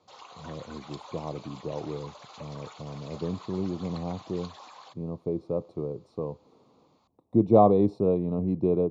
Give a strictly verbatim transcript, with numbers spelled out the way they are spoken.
uh, has just got to be dealt with. Uh, and eventually you're going to have to, you know, face up to it. So good job, Asa. You know, he did it.